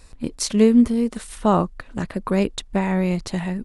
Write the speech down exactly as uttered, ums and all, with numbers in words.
It loomed through the fog like a great barrier to hope.